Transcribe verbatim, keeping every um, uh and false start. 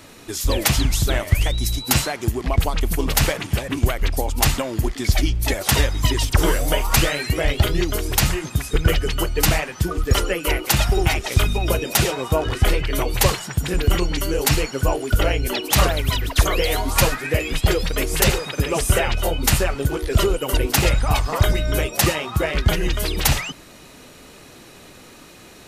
It's old juice sound. Khakis keep me sagging with my pocket full of fatty. We rag across my dome with this heat that's heavy. This grip make gang bang music. The niggas with them attitudes that stay acting fool, acting fool. But them killers always taking on first. To the loony little niggas always banging the train. To every soldier that is still for they sale. Low down homies selling with the hood on their neck. Uh huh. We make gang bang music.